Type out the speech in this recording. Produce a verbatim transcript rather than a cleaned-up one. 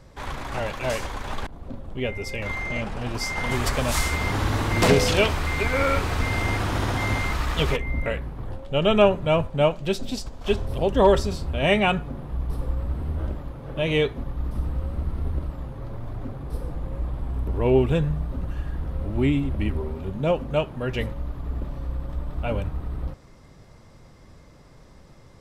Alright, alright. We got this. Hang on, hang on. Let me just, let me just kind of do this. Yep. Okay, alright. No, no, no, no, no. Just, just, just hold your horses. Hang on. Thank you. Rolling. We be rolling. Nope, nope, merging. I win.